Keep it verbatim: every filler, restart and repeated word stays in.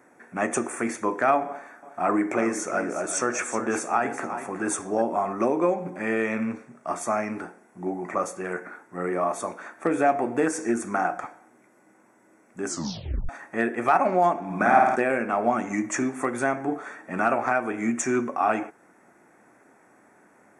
And I took Facebook out. I replaced, I, I searched for this icon, for this wall on logo, and assigned Google Plus there. Very awesome. For example, this is map. This is, and if I don't want map there and I want YouTube, for example, and I don't have a YouTube icon,